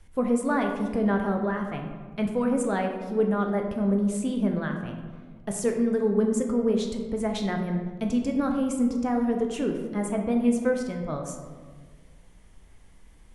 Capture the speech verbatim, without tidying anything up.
For his life he could not help laughing, and for his life he would not let Kilmeny see him laughing. A certain little whimsical wish took possession of him, and he did not hasten to tell her the truth, as had been his first impulse.